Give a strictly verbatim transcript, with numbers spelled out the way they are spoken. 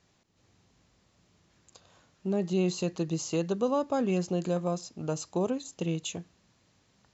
надеюсь эта беседа была полезной для вас до скорой встречи